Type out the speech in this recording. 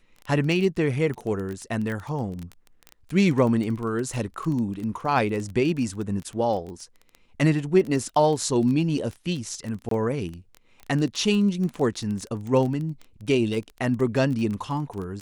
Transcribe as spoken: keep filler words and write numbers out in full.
had made it their headquarters and their home. Three Roman emperors had cooed and cried as babies within its walls, and it had witnessed also many a feast and foray, and the changing fortunes of Roman, Gallic, and Burgundian conquerors